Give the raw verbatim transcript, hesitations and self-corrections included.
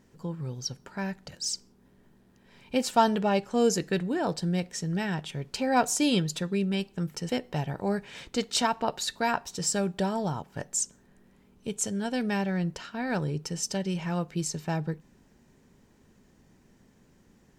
rules of practice. It's fun to buy clothes at Goodwill to mix and match, or tear out seams to remake them to fit better, or to chop up scraps to sew doll outfits. It's another matter entirely to study how a piece of fabric